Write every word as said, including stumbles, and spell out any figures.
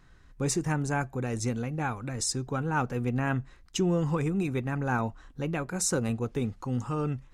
Với sự tham gia của đại diện lãnh đạo Đại sứ quán Lào tại Việt Nam, Trung ương Hội hữu nghị Việt Nam Lào, lãnh đạo các sở ngành của tỉnh cùng hơn